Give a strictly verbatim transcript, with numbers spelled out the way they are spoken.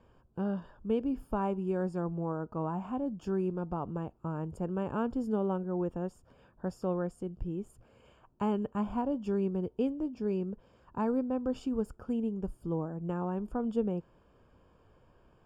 uh, maybe five years or more ago, I had a dream about my aunt, and my aunt is no longer with us. Her soul rests in peace. And I had a dream, and in the dream, I remember she was cleaning the floor. Now, I'm from Jamaica.